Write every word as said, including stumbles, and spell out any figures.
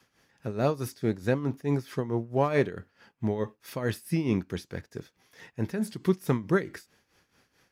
allows us to examine things from a wider, more far-seeing perspective, and tends to put some brakes